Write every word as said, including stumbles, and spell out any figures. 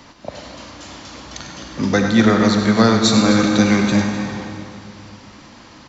багира разбиваются на вертолете.